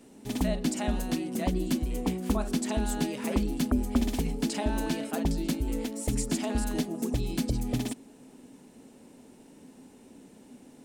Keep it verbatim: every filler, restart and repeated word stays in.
Third time we dladile, fourth times we hidile, fifth time we